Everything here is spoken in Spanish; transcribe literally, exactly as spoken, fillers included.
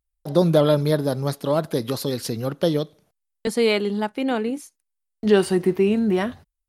donde hablar mierda nuestro arte. Yo soy el señor Peyot. Yo soy Elis Lapinolis. Yo soy Titi India.